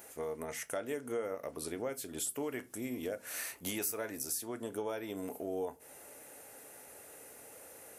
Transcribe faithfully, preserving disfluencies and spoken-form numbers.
наш коллега, обозреватель, историк, и я, Гия Саралидзе. Сегодня говорим о